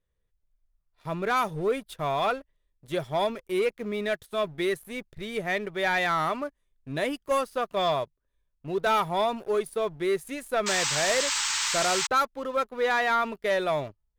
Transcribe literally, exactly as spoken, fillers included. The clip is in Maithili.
हमरा होइ छल जे हम एक मिनटसँ बेसी फ्री हैंड व्यायाम नहि कऽ सकब मुदा हम ओहिसँ बेसी समय धरि सरलतापूर्वक व्यायाम कयलहुँ।